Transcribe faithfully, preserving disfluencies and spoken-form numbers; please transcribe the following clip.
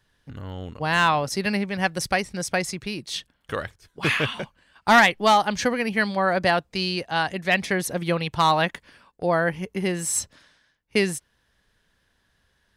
No, no. Wow. So you don't even have the spice in the spicy peach. Correct. Wow. All right. Well, I'm sure we're going to hear more about the uh, adventures of Yoni Pollock or his his